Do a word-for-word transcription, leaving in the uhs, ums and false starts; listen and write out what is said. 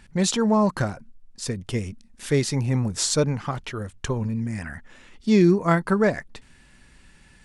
"Mister Walcott," said Kate, facing him with sudden hauteur of tone and manner, "you are correct.